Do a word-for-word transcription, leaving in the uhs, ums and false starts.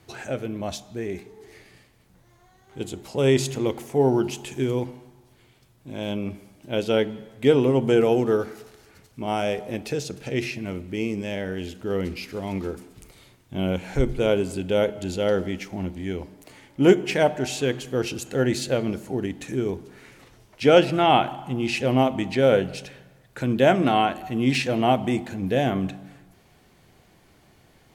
heaven must be. It's a place to look forward to. And as I get a little bit older, my anticipation of being there is growing stronger. And I hope that is the de- desire of each one of you. Luke chapter six, verses thirty-seven to forty-two. Judge not, and ye shall not be judged. Condemn not, and ye shall not be condemned.